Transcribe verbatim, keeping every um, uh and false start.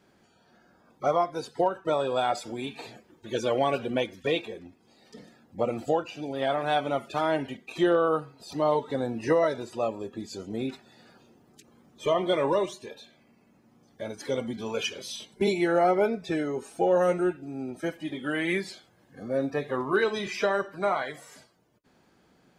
I bought this pork belly last week because I wanted to make bacon, but unfortunately I don't have enough time to cure, smoke, and enjoy this lovely piece of meat, so I'm going to roast it, and it's going to be delicious. Heat your oven to four hundred fifty degrees, and then take a really sharp knife